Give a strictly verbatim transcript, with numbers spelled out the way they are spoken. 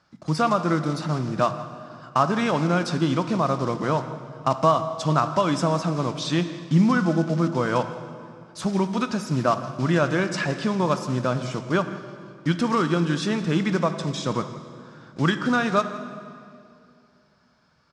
고삼 아들을 둔 사람입니다. 아들이 어느 날 제게 이렇게 말하더라고요. 아빠, 전 아빠 의사와 상관없이 인물 보고 뽑을 거예요. 속으로 뿌듯했습니다. 우리 아들 잘 키운 것 같습니다 해주셨고요. 유튜브로 의견 주신 데이비드 박 청취자분, 우리 큰아이가